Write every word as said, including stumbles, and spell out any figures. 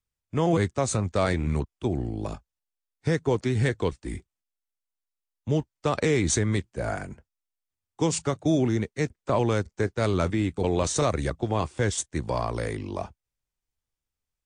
No ei tasan tainnut tulla. Hekoti hekoti. Mutta ei se mitään. Koska kuulin, että olette tällä viikolla sarjakuvafestivaaleilla.